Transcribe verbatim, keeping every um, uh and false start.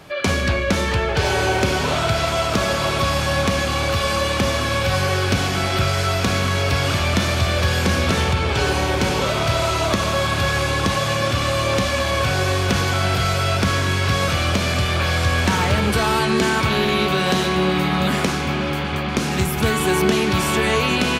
Made me stray.